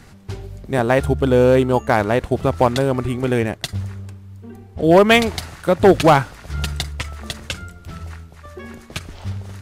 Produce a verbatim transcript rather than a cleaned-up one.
เนี่ยไล่ทุบไปเลยมีโอกาสไล่ทุบสปอนเนอร์มันทิ้งไปเลยเนี่ยโอ้ยแม่งกระตุกว่ะ